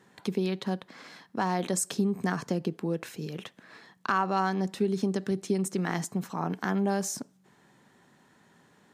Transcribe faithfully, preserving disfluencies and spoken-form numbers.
gewählt hat, weil das Kind nach der Geburt fehlt. Aber natürlich interpretieren es die meisten Frauen anders.